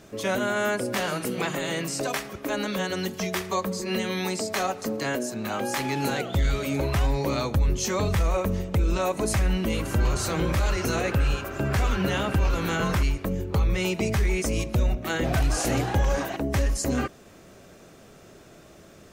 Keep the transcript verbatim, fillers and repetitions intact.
Just now, take my hand, stop, and the man on the jukebox, and then we start to dance. And I'm singing like, girl, you know I want your love. Your love was handmade for somebody like me. Come on now, follow my lead. I may be crazy, don't mind me. Say, boy, let's not